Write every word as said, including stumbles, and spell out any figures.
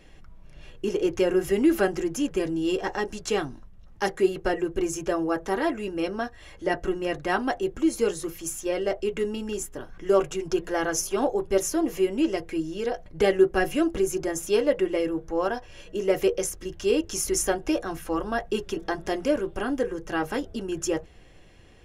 Il était revenu vendredi dernier à Abidjan. Accueilli par le président Ouattara lui-même, la première dame et plusieurs officiels et deux ministres. Lors d'une déclaration aux personnes venues l'accueillir dans le pavillon présidentiel de l'aéroport, il avait expliqué qu'il se sentait en forme et qu'il entendait reprendre le travail immédiat.